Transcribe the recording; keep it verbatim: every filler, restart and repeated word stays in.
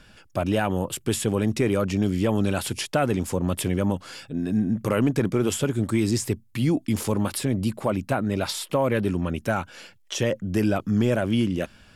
Parliamo spesso e volentieri, oggi noi viviamo nella società dell'informazione, viviamo n- probabilmente nel periodo storico in cui esiste più informazione di qualità nella storia dell'umanità, c'è della meraviglia.